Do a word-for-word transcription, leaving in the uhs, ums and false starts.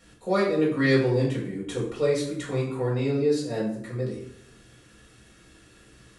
Quite an agreeable interview took place between Cornelius and the committee.